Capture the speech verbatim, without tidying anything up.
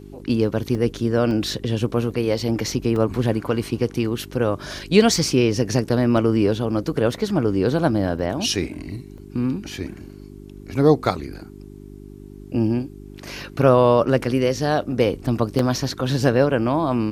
I a partir d'aquí, doncs, jo suposo que hi ha gent que sí que hi vol posar-hi qualificatius, però jo no sé si és exactament melodiosa o no. Tu creus que és melodiosa la meva veu? Sí, mm? sí. És una veu càlida. Mm-hmm. Però la calidesa, bé, tampoc té masses coses a veure, no?, amb,